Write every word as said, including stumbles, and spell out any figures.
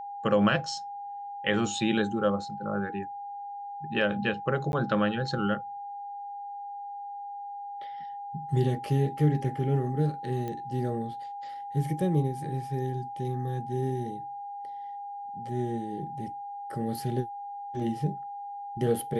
Pro Max, eso sí les dura bastante la batería. Ya, ya es por como el tamaño del celular. Mira que, que ahorita que lo nombras, eh, digamos, es que también es, es el tema de, de, de, ¿cómo se le dice? De los